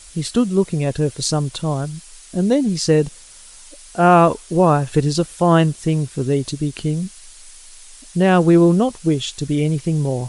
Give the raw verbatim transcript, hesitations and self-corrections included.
He stood looking at her for some time, and then he said, "Ah, wife, it is a fine thing for thee to be king. Now we will not wish to be anything more."